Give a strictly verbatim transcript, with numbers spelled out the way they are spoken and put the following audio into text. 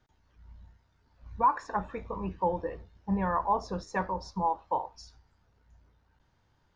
Rocks are frequently folded, and there are also several small faults.